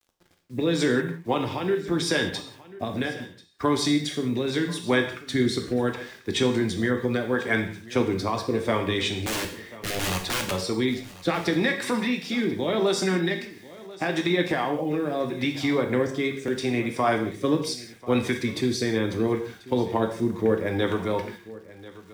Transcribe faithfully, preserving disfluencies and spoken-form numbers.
Blizzard, one hundred percent of net proceeds from Blizzards went to support the Children's Miracle Network and Children's Hospital Foundation here in Manitoba. So we talked to Nick from D Q, loyal listener Nick Hadjidiakau, owner of D Q at Northgate, thirteen eighty-five McPhillips, one fifty-two Saint Anne's Road, Polo Park Food Court, and Neverville.